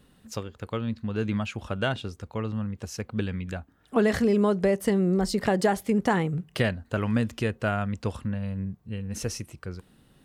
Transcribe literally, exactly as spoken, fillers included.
צריך, אתה כל הזמן מתמודד עם משהו חדש, אז אתה כל הזמן מתעסק בלמידה. הולך ללמוד בעצם מה שנקרא just in time. כן, אתה לומד כי אתה מתוך necessity כזה.